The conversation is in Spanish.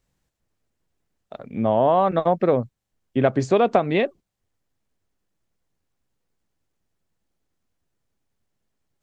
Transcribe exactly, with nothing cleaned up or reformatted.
Ah, no, no, pero... ¿Y la pistola también?